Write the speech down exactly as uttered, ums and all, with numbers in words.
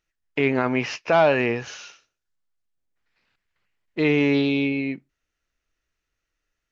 En amistades. eh,